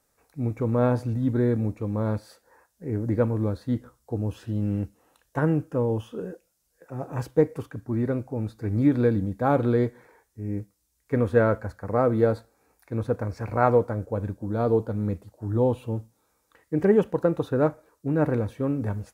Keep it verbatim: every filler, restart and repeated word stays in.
mucho más libre, mucho más, eh, digámoslo así, como sin tantos eh, aspectos que pudieran constreñirle, limitarle, eh, que no sea cascarrabias, que no sea tan cerrado, tan cuadriculado, tan meticuloso. Entre ellos, por tanto, se da una relación de amistad.